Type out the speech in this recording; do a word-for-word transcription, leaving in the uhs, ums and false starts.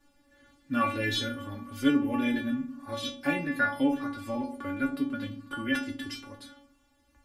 Na het lezen van vele beoordelingen had ze eindelijk haar oog laten vallen op een laptop met een QWERTY toetsenbord.